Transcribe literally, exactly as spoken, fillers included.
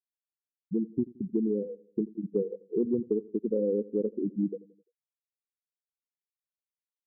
بنشوف في الدنيا تمشي ازاي. قول لي انت بس كده اخبارك ايه جديدة؟